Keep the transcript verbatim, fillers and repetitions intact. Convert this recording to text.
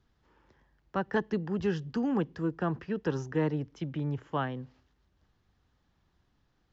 Пока ты будешь думать, твой компьютер сгорит, тебе не fine.